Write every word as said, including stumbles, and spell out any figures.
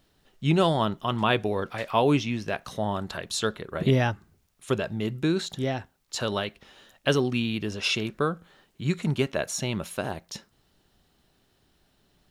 You know, on, on my board, I always use that Klon type circuit, right? Yeah. For that mid boost. Yeah. To like, as a lead, as a shaper, you can get that same effect